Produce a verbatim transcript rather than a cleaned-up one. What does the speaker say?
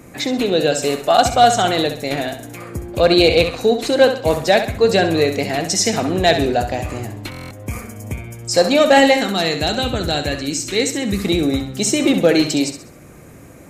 Action की वजह से पास पास आने लगते हैं और ये एक खूबसूरत ऑब्जेक्ट को जन्म देते हैं जिसे हम नेब्यूला कहते हैं। सदियों पहले हमारे दादा परदादा जी स्पेस में बिखरी हुई किसी भी बड़ी चीज़